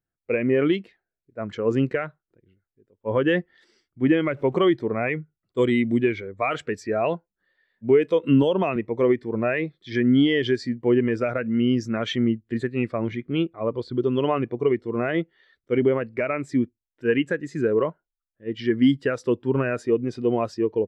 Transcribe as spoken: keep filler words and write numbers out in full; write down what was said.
Premier League, je tam Chelseanka, takže je to v pohode. Budeme mať pokrový turnaj, ktorý bude, že VAR špeciál. Bude to normálny pokrový turnaj, čiže nie, že si pôjdeme zahrať my s našimi tridsiatimi fanúšikmi, ale proste bude to normálny pokrový turnaj, ktorý bude mať garanciu tridsať tisíc eur. Hej, čiže víťaz toho turnaja si odniesie domov asi okolo